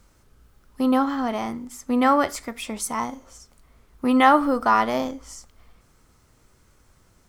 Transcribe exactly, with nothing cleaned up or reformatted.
We know how it ends. We know what Scripture says. We know who God is.